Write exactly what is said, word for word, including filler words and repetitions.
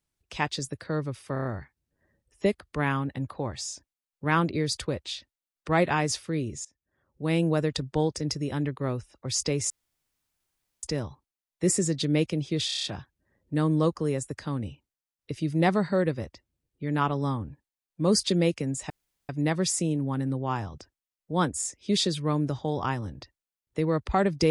catches the curve of fur. Thick, brown, and coarse. Round ears twitch. Bright eyes freeze, weighing whether to bolt into the undergrowth or stay still. This is a Jamaican Husha, known locally as the coney. If you've never heard of it, you're not alone. Most Jamaicans have never seen one in the wild. Once, Hushas roamed the whole island. They were a part of